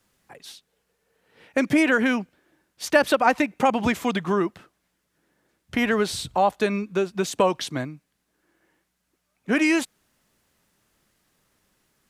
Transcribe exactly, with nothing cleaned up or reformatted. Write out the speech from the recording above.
And Peter, who steps up, I think probably for the group. Peter was often the, the spokesman. Who do you